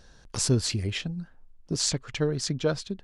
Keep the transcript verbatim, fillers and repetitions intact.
association, the secretary suggested.